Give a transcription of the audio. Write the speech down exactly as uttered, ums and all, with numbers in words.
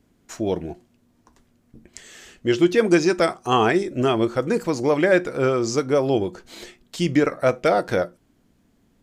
форму. Между тем, газета Ай на выходных возглавляет э, заголовок «Кибератака